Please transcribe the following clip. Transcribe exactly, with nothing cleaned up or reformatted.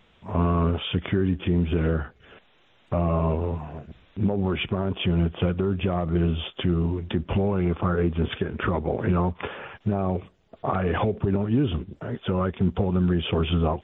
uh, security teams there, uh, mobile response units, that their job is to deploy if our agents get in trouble, you know. Now, I hope we don't use them, right? So I can pull them resources out